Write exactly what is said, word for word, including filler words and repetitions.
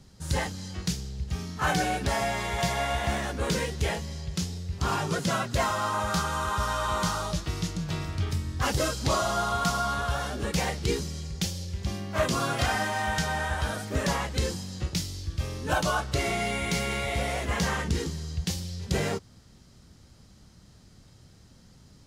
Set, I remember it yet. I was knocked down. I took one look at you, and what else could I do? Love walked in, and I knew there